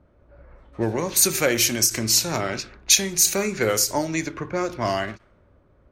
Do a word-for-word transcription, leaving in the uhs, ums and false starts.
Where observation is concerned, chance favors only the prepared mind.